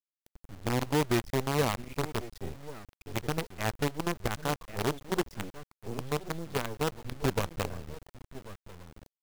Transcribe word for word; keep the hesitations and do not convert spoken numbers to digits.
দুর্গ বেছে নিয়ে আক্ষেপ করছে, যেখানে এতগুলো টাকা খরচ করেছি অন্য কোনো জায়গা ঘুরতে পারতাম আমি।